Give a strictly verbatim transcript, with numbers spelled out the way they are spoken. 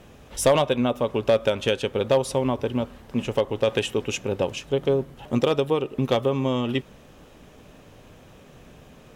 Sau n-a terminat facultatea în ceea ce predau, sau n-a terminat nicio facultate și totuși predau. Și cred că, într-adevăr, încă avem lipsă